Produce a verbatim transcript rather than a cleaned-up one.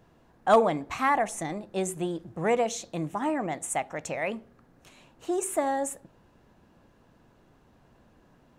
Owen Paterson is the British Environment Secretary. He says